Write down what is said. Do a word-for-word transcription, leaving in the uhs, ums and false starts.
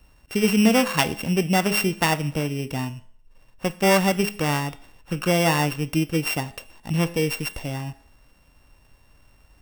She was a middle height and would never see five and thirty again. Her forehead was broad, her grey eyes were deeply set, and her face was pale.